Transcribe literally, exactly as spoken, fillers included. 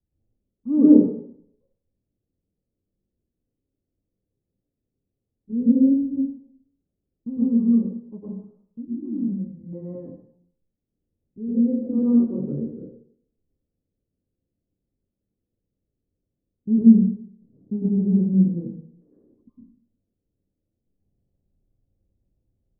はい。えー、はいはい。あ、そうなんですね。全然知らなかったです。うん。うんうんうんうん。